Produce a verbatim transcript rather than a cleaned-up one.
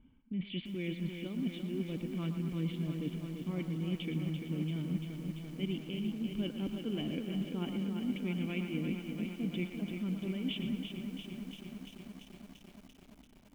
Mister Squares was so much moved by the contemplation of this hardened nature in one so young, that he amiably put up the letter and sought in one train of ideas a subject of consolation.